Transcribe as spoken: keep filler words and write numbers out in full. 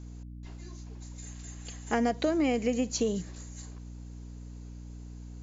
анатомия для детей